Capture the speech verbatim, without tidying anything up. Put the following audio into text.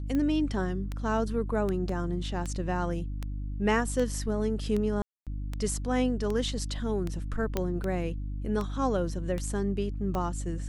In the meantime, clouds were growing down in Shasta Valley, massive swelling cumuli displaying delicious tones of purple and gray in the hollows of their sun-beaten bosses.